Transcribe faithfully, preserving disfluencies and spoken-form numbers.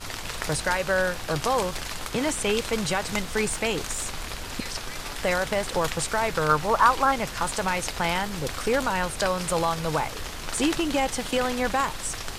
prescriber, or both in a safe and judgment-free space. Your therapist or prescriber will outline a customized plan with clear milestones along the way, so you can get to feeling your best.